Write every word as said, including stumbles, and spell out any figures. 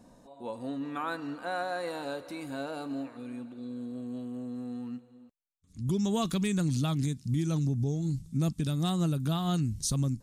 وهم عن آياتها معرضون. Gumawa kami ng langit bilang bubong na pinangangalagaan samantalang